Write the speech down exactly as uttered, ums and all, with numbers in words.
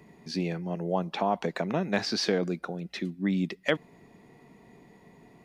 museum on one topic, I'm not necessarily going to read every